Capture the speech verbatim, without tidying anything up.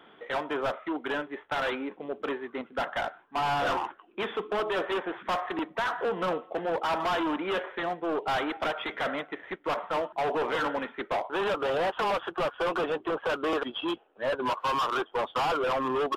é um desafio grande estar aí como presidente da casa. Mas isso pode, às vezes, facilitar ou não, como a maioria sendo aí praticamente situação ao governo municipal? Veja bem, essa é uma situação que a gente tem que saber exigir, né, de uma forma responsável. É um novo